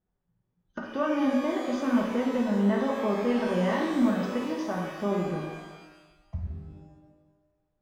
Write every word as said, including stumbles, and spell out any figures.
Actualmente es un hotel denominado Hotel Real Monasterio San Zoilo.